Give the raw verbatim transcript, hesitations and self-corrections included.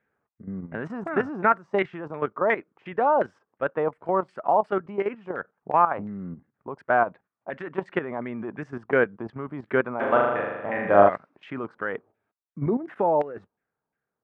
Mm. And this is huh. this is not to say she doesn't look great. She does. But they, of course, also de-aged her. Why? Mm. Looks bad. I, j- just kidding. I mean, th- this is good. This movie's good, and I like it. And uh, she looks great. Moonfall is